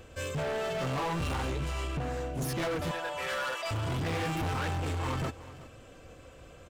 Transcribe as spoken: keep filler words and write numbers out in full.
The long night, the skeleton in the mirror, the man behind me on the